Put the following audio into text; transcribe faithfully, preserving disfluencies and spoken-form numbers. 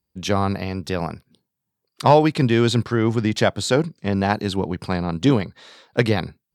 John and Dylan. All we can do is improve with each episode, and that is what we plan on doing. Again,